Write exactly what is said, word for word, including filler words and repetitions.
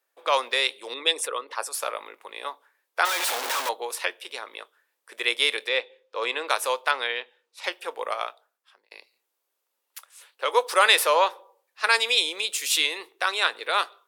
가운데 용맹스러운 다섯 사람을 보내어 땅을 정탐하고 살피게 하며 그들에게 이르되 너희는 가서 땅을 살펴보라 하매. 결국 불안해서 하나님이 이미 주신 땅이 아니라